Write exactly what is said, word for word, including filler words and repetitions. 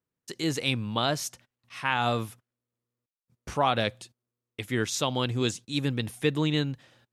is a must-have product if you're someone who has even been fiddling in